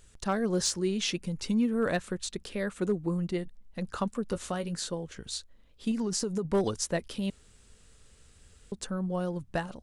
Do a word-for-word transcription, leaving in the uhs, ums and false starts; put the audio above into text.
Tirelessly, she continued her efforts to care for the wounded and comfort the fighting soldiers, heedless of the bullets that came from the turmoil of battle.